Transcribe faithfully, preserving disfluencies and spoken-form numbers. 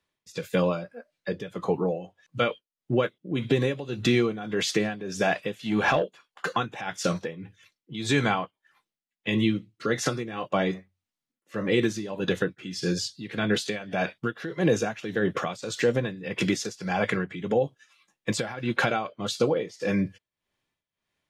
to fill a, a difficult role. But what we've been able to do and understand is that if you help unpack something, you zoom out and you break something out by from A to Z, all the different pieces, you can understand that recruitment is actually very process driven and it can be systematic and repeatable. And so how do you cut out most of the waste? And